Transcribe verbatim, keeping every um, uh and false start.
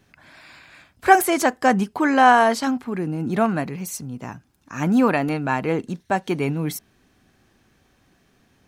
프랑스의 작가 니콜라 샹포르는 이런 말을 했습니다. 아니요라는 말을 입 밖에 내놓을 수